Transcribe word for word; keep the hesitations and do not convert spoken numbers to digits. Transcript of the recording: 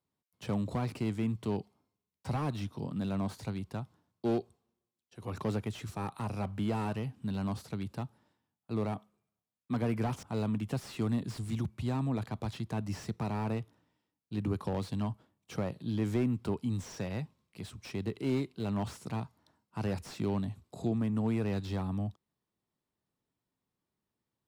C'è un qualche evento tragico nella nostra vita o c'è qualcosa che ci fa arrabbiare nella nostra vita, allora magari grazie alla meditazione sviluppiamo la capacità di separare le due cose, no? Cioè l'evento in sé che succede e la nostra reazione, come noi reagiamo